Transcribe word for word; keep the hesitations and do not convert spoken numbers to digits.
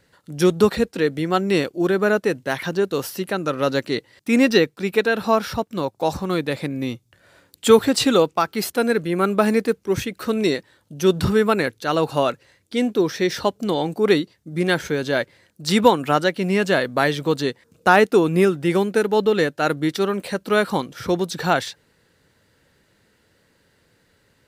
যুদ্ধক্ষেত্রে বিমান নিয়ে উড়ে বেড়াতে দেখা যেত সিকান্দার রাজাকে। তিনি যে ক্রিকেটার হওয়ার স্বপ্ন কখনোই দেখেননি। চোখে ছিল পাকিস্তানের বিমান বাহিনীতে প্রশিক্ষণ নিয়ে যুদ্ধবিমানের চালক হওয়ার, কিন্তু সেই স্বপ্ন অঙ্কুরেই বিনাশ হয়ে যায়। জীবন রাজাকে নিয়ে যায় বাইশ গজে। তাই তো নীল দিগন্তের বদলে তার বিচরণ ক্ষেত্র এখন সবুজ ঘাস।